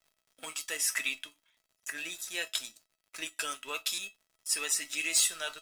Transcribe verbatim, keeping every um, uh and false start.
onde está escrito clique aqui. Clicando aqui, você vai ser direcionado